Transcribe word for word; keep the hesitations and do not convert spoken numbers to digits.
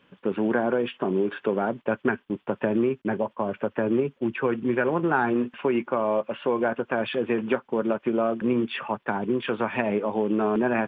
ezt az órára, és tanult tovább, tehát meg tudta tenni, meg akarta tenni. Úgyhogy mivel online folyik a, a szolgáltatás, ezért gyakorlatilag nincs határ, nincs az a hely, ahonnan ne lehet